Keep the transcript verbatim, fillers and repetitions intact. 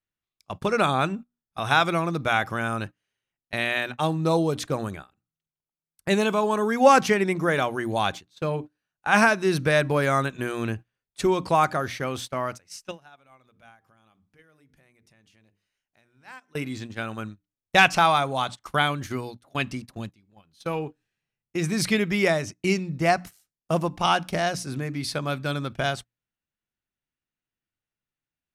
I'll put it on. I'll have it on in the background, and I'll know what's going on. And then if I want to rewatch anything great, I'll rewatch it. So I had this bad boy on at noon. Two o'clock, our show starts. I still have it on in the background. I'm barely paying attention. And that, ladies and gentlemen, that's how I watched Crown Jewel twenty twenty-one. So is this going to be as in-depth of a podcast as maybe some I've done in the past?